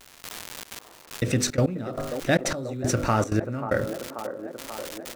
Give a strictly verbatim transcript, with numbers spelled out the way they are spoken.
If it's going up, that tells you it's a positive number.